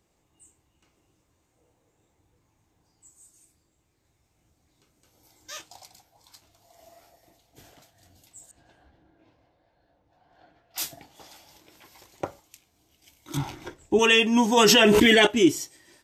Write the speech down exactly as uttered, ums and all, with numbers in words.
Pour les nouveaux jeunes puis la piste.